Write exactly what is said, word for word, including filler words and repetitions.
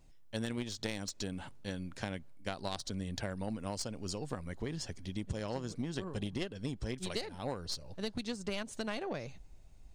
And then we just danced and and kind of got lost in the entire moment. And all of a sudden it was over. I'm like, wait a second, did he play all of his music? But he did. I think he played for he like did. an hour or so. I think we just danced the night away.